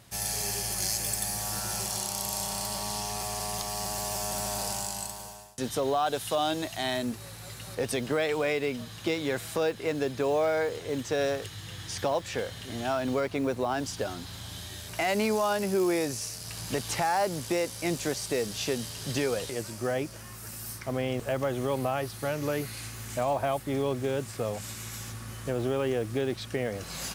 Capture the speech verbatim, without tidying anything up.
It's a lot of fun, and it's a great way to get your foot in the door into sculpture, you know, and working with limestone. Anyone who is the tad bit interested should do it. It's great. I mean, everybody's real nice, friendly. They all help you real good, so it was really a good experience.